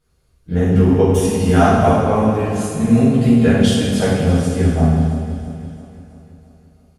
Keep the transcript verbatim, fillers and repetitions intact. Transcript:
Wenn du Obsidian abbauen willst, nimm unbedingt einen Spitzhacke aus Diamant.